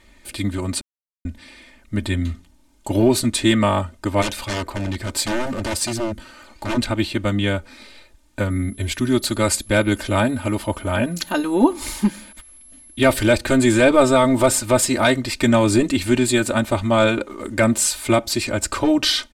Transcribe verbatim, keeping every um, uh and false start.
beschäftigen wir uns mit dem großen Thema gewaltfreie Kommunikation. Und aus diesem Grund habe ich hier bei mir ähm, im Studio zu Gast Bärbel Klein. Hallo, Frau Klein. Hallo. Ja, vielleicht können Sie selber sagen, was, was Sie eigentlich genau sind. Ich würde Sie jetzt einfach mal ganz flapsig als Coach